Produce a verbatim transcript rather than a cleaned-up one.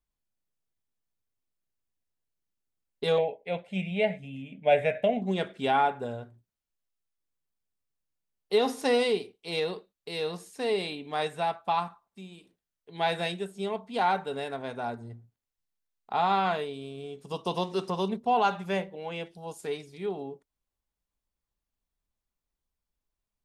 Eu, eu queria rir, mas é tão ruim a piada. Eu sei, eu, eu sei, mas a parte. Mas ainda assim é uma piada, né, na verdade. Ai, tô, tô, tô, tô, tô todo empolado de vergonha por vocês, viu?